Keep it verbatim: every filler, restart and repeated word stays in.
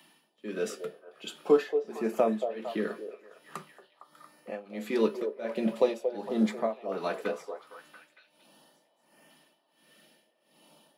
do this. Just push with your thumbs right here. And when you feel it click back into place, it will hinge properly like this.